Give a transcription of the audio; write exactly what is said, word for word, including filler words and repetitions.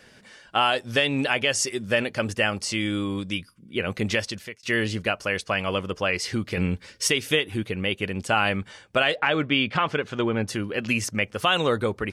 Uh, then I guess it, then it comes down to the, you know, congested fixtures. You've got players playing all over the place who can stay fit, who can make it in time. But I, I would be confident for the women to at least make the final or go pretty